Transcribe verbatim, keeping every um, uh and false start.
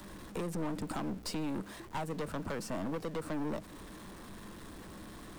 is going to come to you as a different person with a different